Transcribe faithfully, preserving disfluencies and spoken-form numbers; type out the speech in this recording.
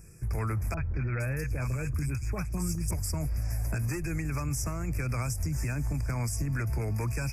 Pour le pacte de la haie, perdrait plus de soixante-dix pour cent dès deux mille vingt-cinq, drastique et incompréhensible pour Bocage